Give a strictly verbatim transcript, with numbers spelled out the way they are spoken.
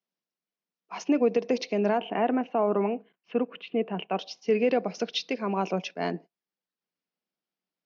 Бас нэг удирдагч генерал аймаасаа урван сөрөг хүчний талд орж цэргээрээ босогчдыг хамгаалуулж байна.